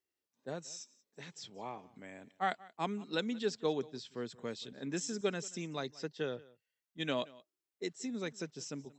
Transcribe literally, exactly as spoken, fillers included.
That's that's wild, man. All right, I'm let me just go with this first question. And this is gonna seem like such a, you know, it seems like such a simple